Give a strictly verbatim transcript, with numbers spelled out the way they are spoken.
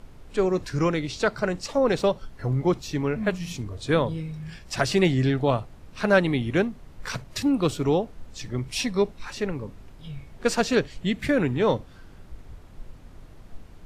적으로 드러내기 시작하는 차원에서 병고침을 음. 해주신 거죠. 예. 자신의 일과 하나님의 일은 같은 것으로 지금 취급하시는 겁니다. 예. 그러니까 사실 이 표현은요,